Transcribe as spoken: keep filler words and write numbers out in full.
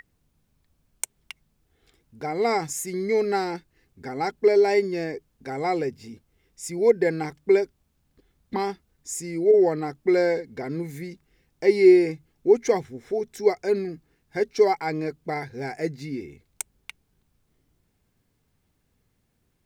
Gala si nyo na galakplẽlae nye galalẽdzi si woɖena kple kpã si wowɔna kple ganuvi eye wotsɔa ʋuƒo tua enu hetsɔa aŋekpa hea edzii.